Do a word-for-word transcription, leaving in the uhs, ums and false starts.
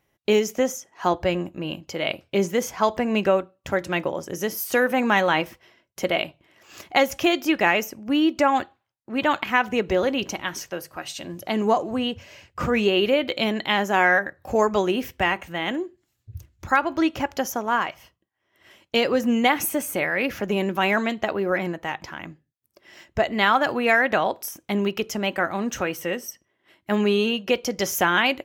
is this helping me today? Is this helping me go towards my goals? Is this serving my life today? As kids, you guys, we don't we don't have the ability to ask those questions. And what we created in as our core belief back then probably kept us alive. It was necessary for the environment that we were in at that time. But now that we are adults and we get to make our own choices and we get to decide